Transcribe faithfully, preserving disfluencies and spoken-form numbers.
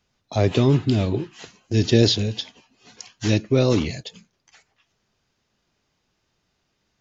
I don't know the desert that well yet.